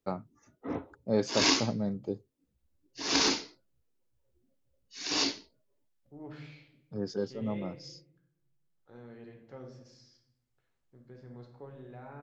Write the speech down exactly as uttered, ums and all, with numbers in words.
Ah, exactamente. Uf, Es eso ¿qué? nomás. A ver, entonces, empecemos con la